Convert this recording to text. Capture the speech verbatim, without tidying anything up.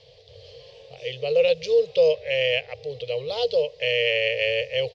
Il valore aggiunto è appunto da un lato è, è